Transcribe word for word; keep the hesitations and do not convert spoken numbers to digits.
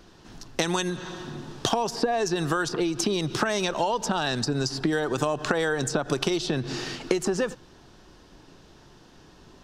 And when Paul says in verse eighteen, praying at all times in the Spirit with all prayer and supplication, it's as if